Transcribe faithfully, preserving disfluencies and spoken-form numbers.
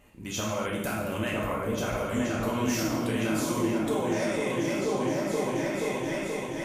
Diciamo la verità, non è proprio conosciuto in assoluto.